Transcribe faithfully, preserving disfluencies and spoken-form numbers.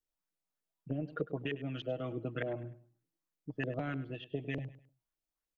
Prędko pobiegłem żlarowu do bramy. Zerwałem ze siebie